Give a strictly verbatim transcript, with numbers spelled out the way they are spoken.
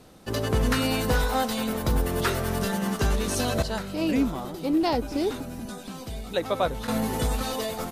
என்னாச்சு? இல்ல இப்ப பாரு.